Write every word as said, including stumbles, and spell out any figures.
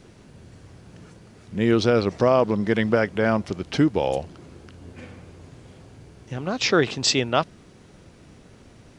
Niels has a problem getting back down for the two ball. Yeah, I'm not sure he can see enough.